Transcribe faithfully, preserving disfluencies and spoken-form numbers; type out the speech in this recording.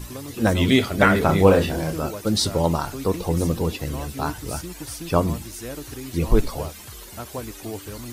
那你当然反过来想想，对吧？奔驰、宝马都投那么多钱研发，对吧？小米也会投。